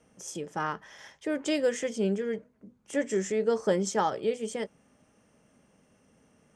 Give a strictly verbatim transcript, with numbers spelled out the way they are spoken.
启发。就是这个事情，就是这只是一个很小，也许现